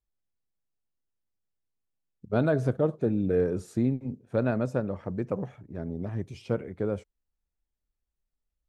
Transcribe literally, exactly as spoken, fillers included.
بما انك ذكرت ال- الصين، فانا مثلا لو حبيت اروح يعني ناحيه الشرق كده